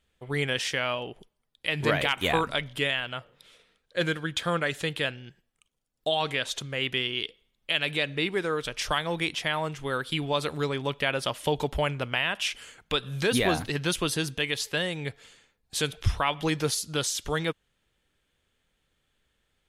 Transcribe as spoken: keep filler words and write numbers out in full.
arena show and then right, got yeah. hurt again and then returned, I think, in August maybe. And again, maybe there was a Triangle Gate challenge where he wasn't really looked at as a focal point of the match, but this yeah. was this was his biggest thing since probably the the spring of